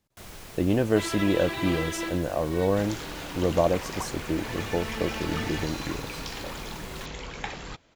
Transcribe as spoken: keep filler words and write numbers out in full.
The University of E O S and the Auroran Robotics Institute were both located within E O S.